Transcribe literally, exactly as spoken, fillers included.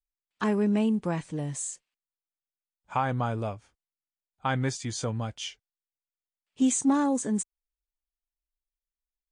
I remain breathless. Hi, my love. I missed you so much. He smiles and